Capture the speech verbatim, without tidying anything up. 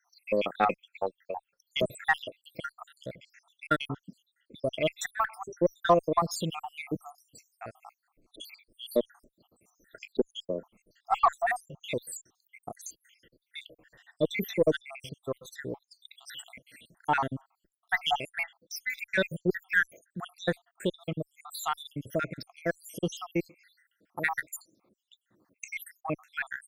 wants to know um,